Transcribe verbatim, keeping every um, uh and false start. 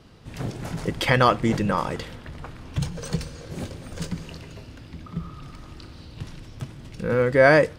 It cannot be denied. Okay.